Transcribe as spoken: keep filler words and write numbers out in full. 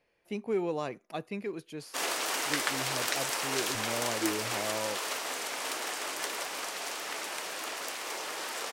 I think we were like I think it was just we, we had absolutely no idea how